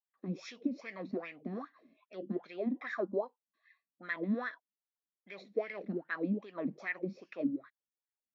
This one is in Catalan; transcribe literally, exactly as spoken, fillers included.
Així que se nos noventa, el patriarca Jacob manà desfer el campament i marxar de Siquem.